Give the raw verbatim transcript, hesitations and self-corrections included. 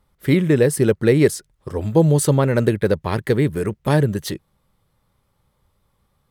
ஃபீல்டுல சில பிளேயர்ஸ் ரொம்ப மோசமா நடந்துகிட்டத பார்க்கவே வெறுப்பா இருந்துச்சு.